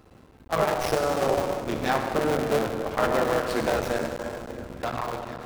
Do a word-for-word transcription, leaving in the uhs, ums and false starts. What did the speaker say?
All right, so we've now cleared the, the hardware works. Who does it? Done all we can.